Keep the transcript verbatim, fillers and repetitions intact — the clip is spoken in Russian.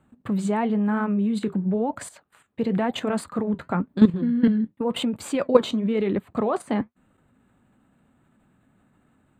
взяли на Music Box в передачу «Раскрутка». Mm-hmm. В общем, все очень верили в кроссы.